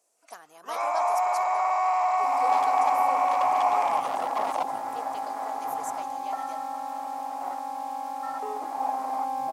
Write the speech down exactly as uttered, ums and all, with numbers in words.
Cane, ha mai provato